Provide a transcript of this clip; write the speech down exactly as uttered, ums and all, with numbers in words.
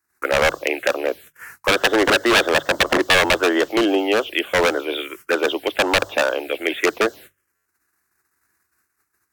ordenador e Internet. Con estas iniciativas en las que han participado más de diez mil niños y jóvenes desde, desde su puesta en marcha en dos mil siete,